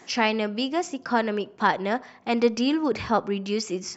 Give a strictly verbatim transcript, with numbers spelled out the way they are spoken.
China biggest economic partner, and the deal would help reduce its